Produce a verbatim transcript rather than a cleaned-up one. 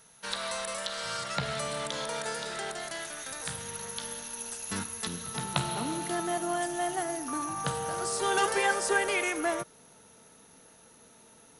Aunque me duele el alma, tan solo pienso en irme.